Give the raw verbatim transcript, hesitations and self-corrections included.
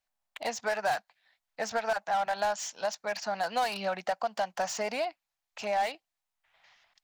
Es verdad, es verdad. Ahora las, las personas, no, y ahorita con tanta serie que hay,